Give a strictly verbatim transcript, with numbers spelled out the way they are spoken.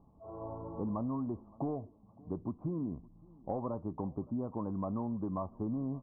El Manon Lescaut de Puccini, obra que competía con el Manon de Massenet